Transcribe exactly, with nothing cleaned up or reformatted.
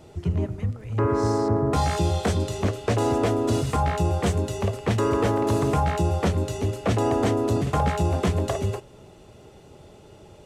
Give me a memories.